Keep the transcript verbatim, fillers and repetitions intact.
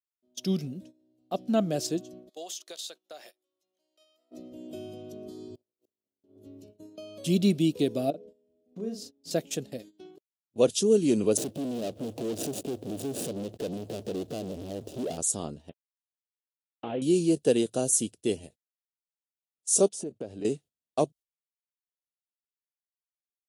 Student अपना message post कर सकता है। जीडीबी के बाद क्विज सेक्शन है। वर्चुअल यूनिवर्सिटी में अपने कोर्सेज के क्विज़ेस सबमिट करने का तरीका नहायत ही आसान है। आइए ये तरीका सीखते हैं। सबसे पहले